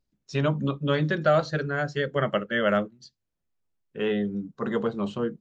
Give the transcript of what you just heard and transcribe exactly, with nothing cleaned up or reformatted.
Sí, no, no, no he intentado hacer nada así, bueno, aparte de brownies, eh, porque pues no soy